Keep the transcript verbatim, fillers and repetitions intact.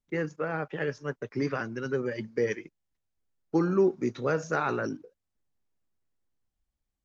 في بقى في حاجه اسمها التكليف عندنا، ده بيبقى اجباري، كله بيتوزع على